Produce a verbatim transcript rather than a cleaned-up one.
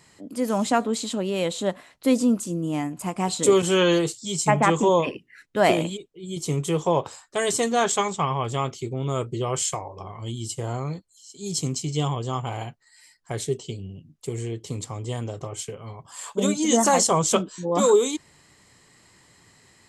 这种消毒洗手液也是最近几年才开始，就是疫情之后，对疫疫情之后，但是现在商场好像提供的比较少了，以前疫情期间好像还还是挺就是挺常见的，倒是啊、嗯，我就一直在想上，对，我就一。